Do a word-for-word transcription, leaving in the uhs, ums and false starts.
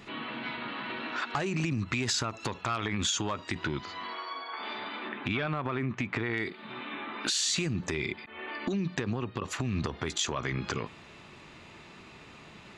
Hay limpieza total en su actitud. Y Ana Valenti cree, siente un temor profundo pecho adentro.